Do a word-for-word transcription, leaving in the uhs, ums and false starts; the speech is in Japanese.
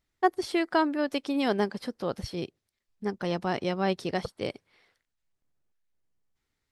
活習慣病的にはなんかちょっと私、なんかやばい、やばい気がして。